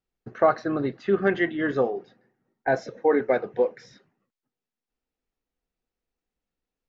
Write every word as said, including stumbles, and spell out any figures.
approximately two hundred years old, as supported by the books.